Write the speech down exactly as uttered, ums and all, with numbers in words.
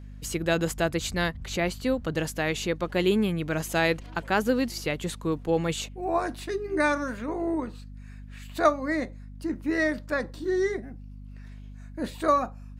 Всегда достаточно. К счастью, подрастающее поколение не бросает, оказывает всяческую помощь. Очень горжусь, что вы теперь такие, что